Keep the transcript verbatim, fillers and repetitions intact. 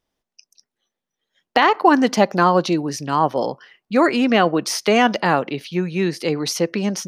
Back when the technology was novel, your email would stand out if you used a recipient's